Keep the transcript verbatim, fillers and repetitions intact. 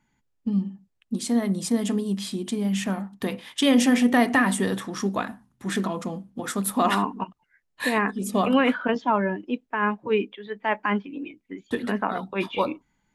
嗯，你现在你现在这么一提这件事儿，对，这件事儿是在大学的图书馆，不是高中，我说错了，哦哦，对啊，记错了。因为很少人一般会就是在班级里面自习，对对，很少人嗯，我会去。